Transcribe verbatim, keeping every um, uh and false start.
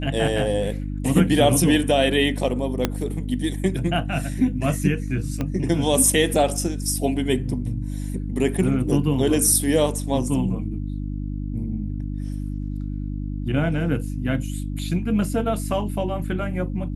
Ee, O da bir güzel, o artı da bir olur. daireyi karıma bırakıyorum gibi. Vasiyet diyorsun. Vasiyet artı son bir mektup bırakırım Evet, o da da öyle olur. suya O da atmazdım. olabilir. Hmm. Yani evet. Yani şimdi mesela sal falan filan yapmak